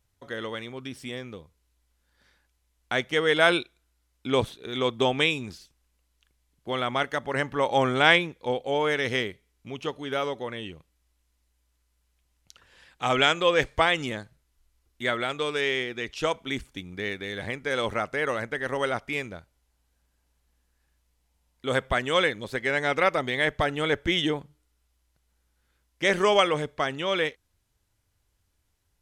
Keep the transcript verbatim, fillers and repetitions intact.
que lo venimos diciendo. Hay que velar los, los domains con la marca, por ejemplo, online o org. Mucho cuidado con ello. Hablando de España y hablando de, de shoplifting, de, de la gente de los rateros, la gente que roba en las tiendas, los españoles no se quedan atrás, también hay españoles pillos. ¿Qué roban los españoles